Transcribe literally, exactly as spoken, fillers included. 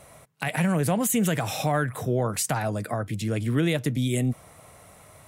I, I don't know. It almost seems like a hardcore style, like R P G. Like you really have to be in